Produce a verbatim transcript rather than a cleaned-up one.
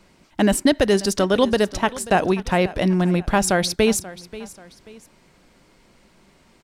And a snippet is just a little bit of text that we type, and when we press our space